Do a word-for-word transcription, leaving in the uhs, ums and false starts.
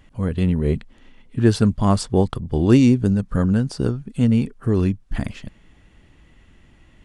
or at any rate, it is impossible to believe in the permanence of any early passion.